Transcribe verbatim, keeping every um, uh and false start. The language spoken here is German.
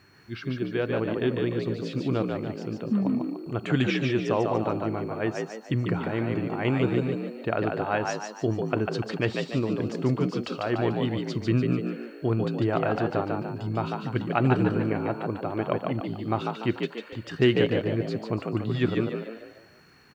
geschmiedet werden, aber die Elbenringe so ein bisschen unabhängig sind davon. Natürlich schmiedet Sauron dann, wie man weiß, im Geheimen den einen Ring, der also da ist, um alle zu knechten und ins Dunkel zu treiben und ewig zu binden, und der also dann die Macht über die anderen Ringe hat und damit auch ihm die Macht gibt, die Träger der Ringe zu kontrollieren.